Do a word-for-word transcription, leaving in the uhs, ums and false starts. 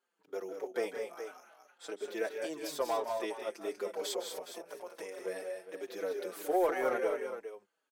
beror på pengar. Så det betyder inte som alltid att ligga på soffan och titta på T V. Det betyder att du får göra det